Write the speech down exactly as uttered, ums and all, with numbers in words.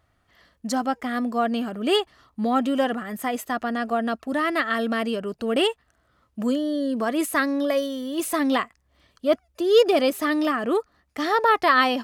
जब काम गर्नेहरूले मोड्युलर भान्सा स्थापना गर्न पुराना आलमारीहरू तोडे, भुइँभरि साङ्गलै साङ्गला। यति धेरै साङ्गलाहरू कहाँबाट आए?